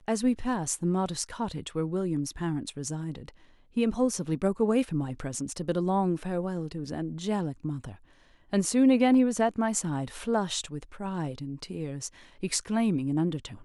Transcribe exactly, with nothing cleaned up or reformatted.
As we passed the modest cottage where William's parents resided, he impulsively broke away from my presence to bid a long farewell to his angelic mother, and soon again he was at my side, flushed with pride and tears, exclaiming in undertones,